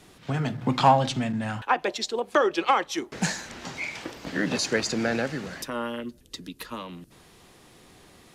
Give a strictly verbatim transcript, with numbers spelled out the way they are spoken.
Women. We're college men now. I bet you're still a virgin, aren't you? You're a disgrace to men everywhere. Time to become